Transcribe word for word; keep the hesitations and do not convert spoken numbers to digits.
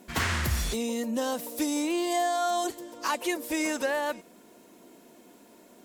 In the field, I can feel the